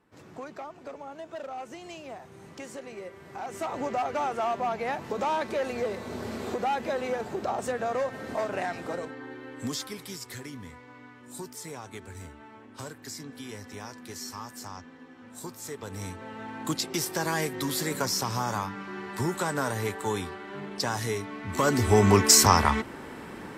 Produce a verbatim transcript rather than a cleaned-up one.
कोई काम करवाने पर राजी नहीं है, किस लिए? ऐसा खुदा का अज़ाब आ गया। खुदा के लिए खुदा के लिए खुदा से डरो और रहम करो। मुश्किल की इस घड़ी में खुद से आगे बढ़ें, हर किस्म की एहतियात के साथ साथ खुद से बने कुछ इस तरह एक दूसरे का सहारा, भूखा ना रहे कोई, चाहे बंद हो मुल्क सारा।